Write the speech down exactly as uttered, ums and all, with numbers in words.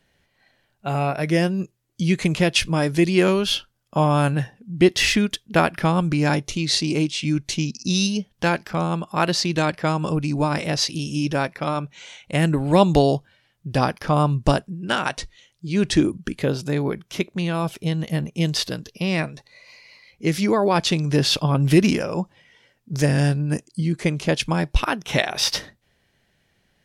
Uh, again, you can catch my videos on bitchute dot com, B I T C H U T E dot com, Odysee dot com, O D Y S E E dot com, and rumble dot com, but not YouTube, because they would kick me off in an instant. And if you are watching this on video, then you can catch my podcast.